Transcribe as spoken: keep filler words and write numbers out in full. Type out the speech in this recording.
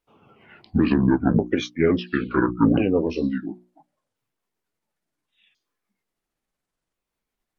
Més enllà com a cristians que encara creuen en la cosa en Déu.